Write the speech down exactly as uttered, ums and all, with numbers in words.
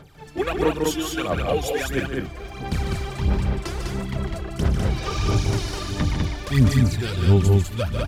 Una producción de La Voz de América. Intensidad.